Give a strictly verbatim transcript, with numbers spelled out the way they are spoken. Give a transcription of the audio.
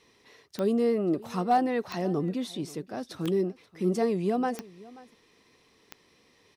저희는 과반을 과연 넘길 수 있을까? 저는 굉장히 위험한 사...